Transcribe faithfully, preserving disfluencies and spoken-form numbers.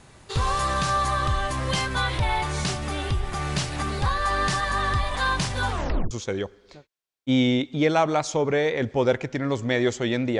Sucedió. Y, y él habla sobre el poder que tienen los medios hoy en día.